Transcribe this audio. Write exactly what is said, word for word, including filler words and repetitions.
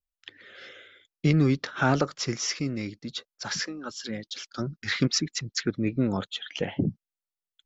Энэ үед хаалга цэлсхийн нээгдэж засгийн газрын ажилтан эрхэмсэг цэмцгээр нэгэн орж ирлээ.